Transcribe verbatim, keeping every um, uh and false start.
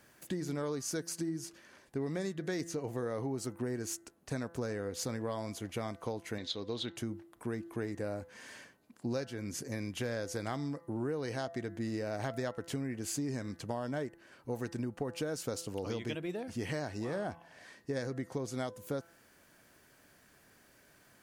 fifties and early sixties, there were many debates over uh, who was the greatest tenor player, Sonny Rollins or John Coltrane. So those are two great, great uh, legends in jazz. And I'm really happy to be uh, have the opportunity to see him tomorrow night over at the Newport Jazz Festival. Oh, he'll you're going to be there? Yeah, yeah. Wow. Yeah, he'll be closing out the festival.